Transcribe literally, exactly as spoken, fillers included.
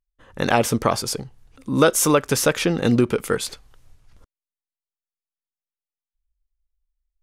and add some processing. Let's select a section and loop it first.